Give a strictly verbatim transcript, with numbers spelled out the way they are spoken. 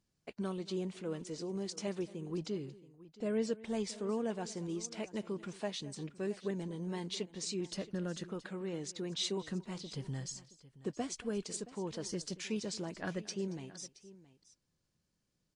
Technology influences almost everything we do. There is a place for all of us in these technical professions, and both women and men should pursue technological careers to ensure competitiveness. The best way to support us is to treat us like other teammates.